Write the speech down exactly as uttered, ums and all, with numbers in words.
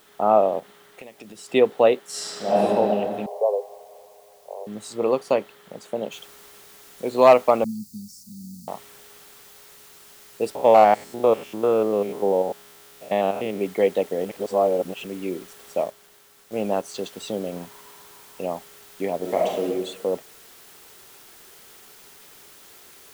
uh, connected to steel plates, uh, holding everything together. And this is what it looks like when it's finished. There's a lot of fun to make this. Uh, this plaque looks really cool, and I think it'd be great decorating because a lot of it should be used. So, I mean, that's just assuming, you know, you have a practical use for a